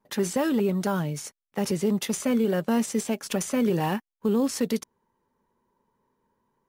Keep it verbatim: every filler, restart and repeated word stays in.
Trizolium dyes, that is intracellular versus extracellular, will also determine